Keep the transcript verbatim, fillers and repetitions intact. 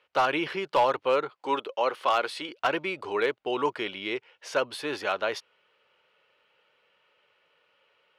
تاریخی طور پر کرد اور فارسی عربی گھوڑے پولو کے لیے سب سے زیادہ